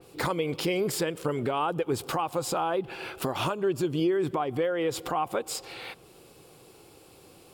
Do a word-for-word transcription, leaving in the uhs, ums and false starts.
coming king sent from God that was prophesied for hundreds of years by various prophets.